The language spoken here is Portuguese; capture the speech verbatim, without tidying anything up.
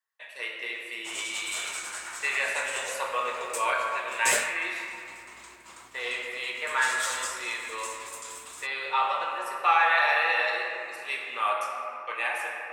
Que aí teve, teve essa, essa banda que eu gosto, teve Nightwish, teve, quem mais conhecido? Teve, a banda principal era Slipknot, conhece?